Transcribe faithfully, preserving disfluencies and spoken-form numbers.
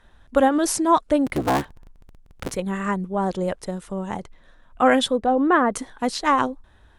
But I must not think of her," putting her hand wildly up to her forehead, "or I shall go mad, I shall.